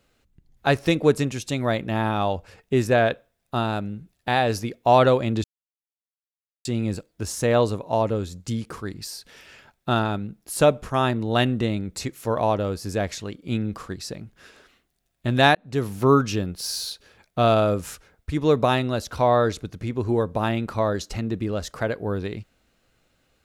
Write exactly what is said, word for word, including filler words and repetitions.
I think what's interesting right now is that um, as the auto industry seeing is the sales of autos decrease, um, subprime lending to, for autos is actually increasing. And that divergence of people are buying less cars, but the people who are buying cars tend to be less creditworthy.